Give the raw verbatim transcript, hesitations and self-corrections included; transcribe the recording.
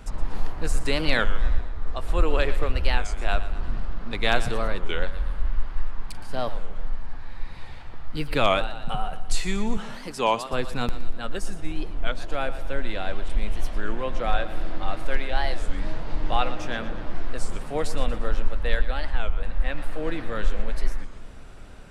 This is damn near a foot away from the gas cap, the gas door right there. So, you've got uh, two exhaust pipes. Now, now this is the S-Drive thirty i, which means it's rear-wheel drive. Uh, thirty i is bottom trim. This is the four-cylinder version, but they are going to have an M forty version, which is